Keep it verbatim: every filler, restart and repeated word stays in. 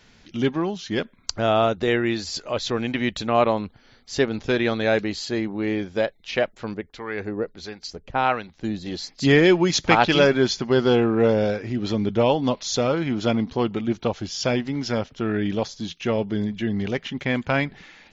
Liberals, yep. Uh, there is, I saw an interview tonight on seven thirty on the A B C with that chap from Victoria who represents the car enthusiasts. Yeah, we speculated party. as to whether uh, he was on the dole. Not so. He was unemployed but lived off his savings after he lost his job in, during the election campaign.